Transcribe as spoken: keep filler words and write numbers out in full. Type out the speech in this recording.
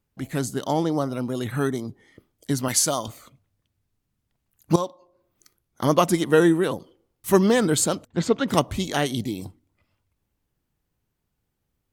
because the only one that I'm really hurting is myself. Well, I'm about to get very real. For men, there's some, there's something called P I E D.